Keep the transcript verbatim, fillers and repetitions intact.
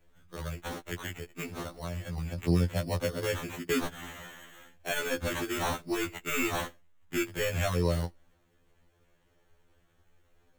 I think it is that way, and we have to work out what that relationship is. And that person is, which is Big Ben Halliwell.